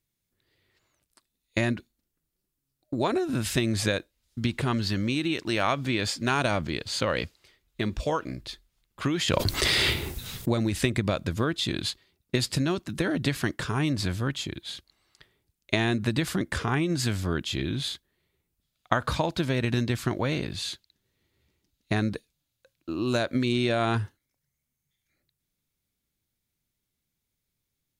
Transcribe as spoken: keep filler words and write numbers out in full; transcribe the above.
And one of the things that becomes immediately obvious, not obvious, sorry, important, crucial, when we think about the virtues, is to note that there are different kinds of virtues. And the different kinds of virtues are cultivated in different ways. And let me uh,